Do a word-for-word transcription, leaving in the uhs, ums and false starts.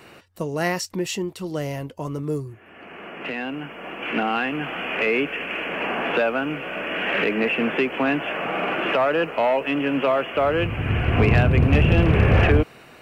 the last mission to land on the moon. ten, nine, eight, seven, ignition sequence started. All engines are started. We have ignition. Two.